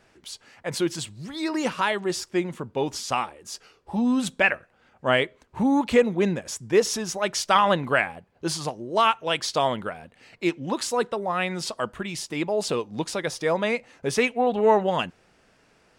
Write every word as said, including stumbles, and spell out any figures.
And so it's this really high-risk thing for both sides. Who's better, right? Who can win this? This is like Stalingrad. This is a lot like Stalingrad. It looks like the lines are pretty stable, so it looks like a stalemate. This ain't World War One.